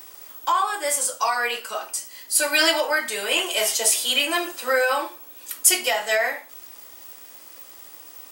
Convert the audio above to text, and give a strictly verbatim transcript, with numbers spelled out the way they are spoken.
All of this is already cooked. So really what we're doing is just heating them through together